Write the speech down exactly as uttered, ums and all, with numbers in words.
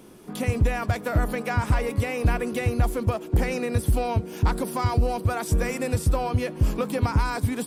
Came down back to earth and got high again. I didn't gain nothing but pain in this form. I could find warmth, but I stayed in the storm. Yeah, look at my eyes, we the